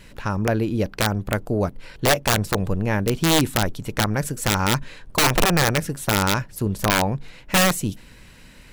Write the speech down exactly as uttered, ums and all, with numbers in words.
ถามรายละเอียดการประกวดและการส่งผลงานได้ที่ฝ่ายกิจกรรมนักศึกษากองพัฒนานักศึกษาศูนย์ สอง ห้า สี่